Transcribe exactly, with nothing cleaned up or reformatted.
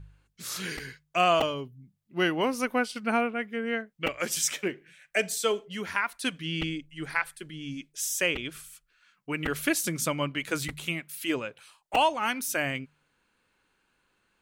um, wait, what was the question? How did I get here? No, I'm just kidding. And so you have to be, you have to be safe when you're fisting someone because you can't feel it. All I'm saying